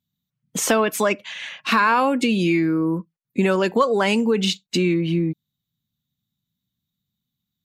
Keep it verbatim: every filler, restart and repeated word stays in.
So it's like, how do you, you know, like what language do you